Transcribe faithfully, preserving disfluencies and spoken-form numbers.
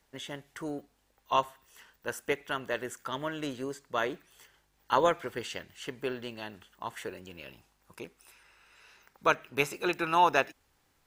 definition two of the spectrum that is commonly used by our profession, shipbuilding and offshore engineering. Okay. But basically to know that